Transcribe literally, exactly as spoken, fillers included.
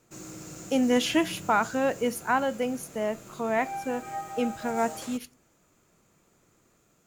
In der Schriftsprache ist allerdings der korrekte Imperativ